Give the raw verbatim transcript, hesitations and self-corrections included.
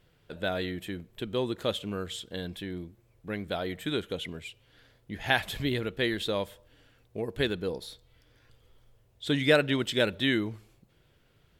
value to, to build the customers and to bring value to those customers, you have to be able to pay yourself or pay the bills. So you got to do what you got to do